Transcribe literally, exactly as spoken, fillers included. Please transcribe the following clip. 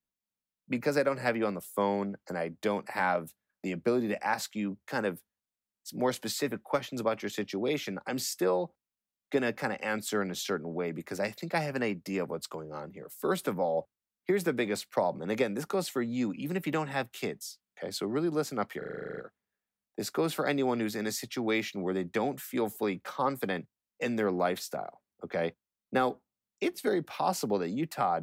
because I don't have you on the phone and I don't have the ability to ask you kind of more specific questions about your situation, I'm still going to kind of answer in a certain way because I think I have an idea of what's going on here. First of all, here's the biggest problem. And again, this goes for you, even if you don't have kids. Okay, so really listen up here. This goes for anyone who's in a situation where they don't feel fully confident in their lifestyle. Okay, now it's very possible that you, Todd,